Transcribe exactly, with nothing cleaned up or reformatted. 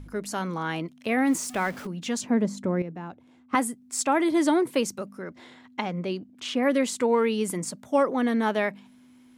groups online. Aaron Stark, who we just heard a story about, has started his own Facebook group, and they share their stories and support one another.